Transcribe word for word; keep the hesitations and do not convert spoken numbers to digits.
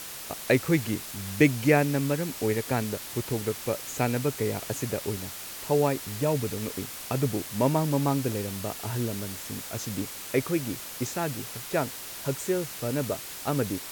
ꯑꯩꯈꯣꯏꯒꯤ ꯕꯤꯒ꯭ꯌꯥꯟꯅ ꯃꯔꯝ ꯑꯣꯏꯔꯀꯥꯟꯗ ꯄꯨꯊꯣꯛꯂꯛꯄ ꯁꯥꯟꯅꯕ ꯀꯌꯥ ꯑꯁꯤꯗ ꯑꯣꯏꯅ ꯊꯋꯥꯏ ꯌꯥꯎꯕꯗꯧꯅ ꯎꯏ꯫ ꯑꯗꯨꯕꯨ ꯃꯃꯥꯡ ꯃꯃꯥꯡꯗ ꯂꯩꯔꯝꯕ ꯑꯍꯜ ꯂꯃꯟꯁꯤꯡ ꯑꯁꯤꯗꯤ ꯑꯩꯈꯣꯏꯒꯤ ꯏꯁꯥꯒꯤ ꯍꯛꯆꯥꯡ ꯍꯛꯁꯦꯜ ꯐꯅꯕ ꯑꯃꯗꯤ